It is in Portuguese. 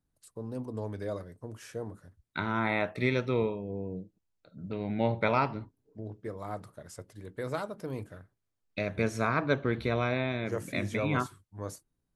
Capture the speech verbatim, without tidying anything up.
Eu não lembro o nome dela, velho. Como que chama, cara? Ah, é a trilha do, do Morro Pelado? Burro Pelado, cara. Essa trilha é pesada também, cara. É pesada porque ela é, Já é fiz já bem umas, umas.